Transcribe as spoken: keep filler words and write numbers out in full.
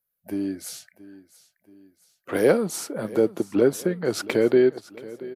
these prayers, and that the blessing is carried